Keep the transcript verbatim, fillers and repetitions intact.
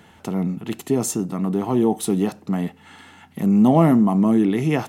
den riktiga sidan. Och det har ju också gett mig enorma möjligheter